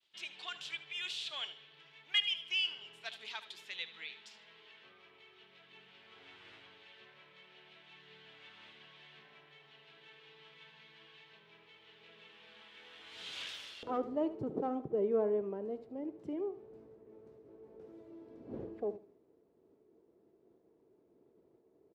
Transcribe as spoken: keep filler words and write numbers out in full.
Contribution, many things that we have to celebrate. I would like to thank the U R M management team for